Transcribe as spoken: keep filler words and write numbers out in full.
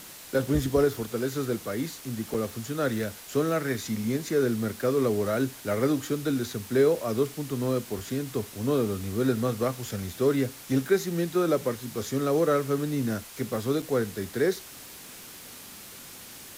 Las principales fortalezas del país, indicó la funcionaria, son la resiliencia del mercado laboral, la reducción del desempleo a dos punto nueve por ciento, uno de los niveles más bajos en la historia, y el crecimiento de la participación laboral femenina, que pasó de cuarenta y tres